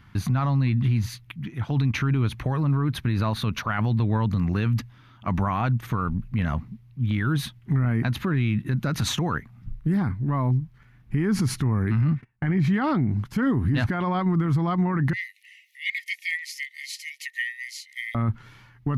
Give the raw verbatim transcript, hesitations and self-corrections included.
is not only he's holding true to his Portland roots, but he's also traveled the world and lived abroad for, you know, years. Right. That's pretty, that's a story. Yeah, well, he is a story. Mm-hmm. And he's young, too. He's yeah. got a lot more, there's a lot more to go. One of the things that is still to go is uh, what